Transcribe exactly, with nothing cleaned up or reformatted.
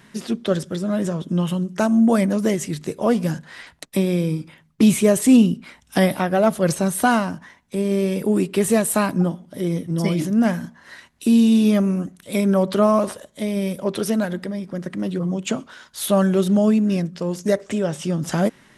instructores personalizados no son tan buenos de decirte, oiga, eh, pise así, eh, haga la fuerza así, eh, ubíquese así. No, eh, no Sí, dicen nada. Y em, en otros, eh, otro escenario que me di cuenta que me ayudó mucho son los movimientos de activación, ¿sabes?